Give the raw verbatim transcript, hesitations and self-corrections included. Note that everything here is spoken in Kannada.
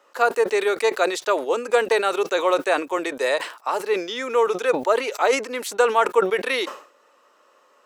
ಖಾತೆ ತೆರೆಯೋಕೆ ಕನಿಷ್ಠ ಒಂದ್ ಗಂಟೆನಾದ್ರೂ ತಗೊಳತ್ತೆ ಅನ್ಕೊಂಡಿದ್ದೆ, ಆದ್ರೆ ನೀವ್ ನೋಡಿದ್ರೆ ಬರೀ ಐದ್ ನಿಮಿಷದಲ್ಲಿ ಮಾಡ್ಕೊಟ್ಬಿಟ್ರಿ.